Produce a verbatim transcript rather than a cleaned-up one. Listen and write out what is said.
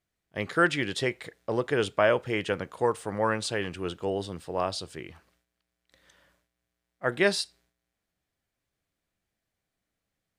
I encourage you to take a look at his bio page on the court for more insight into his goals and philosophy. Our guest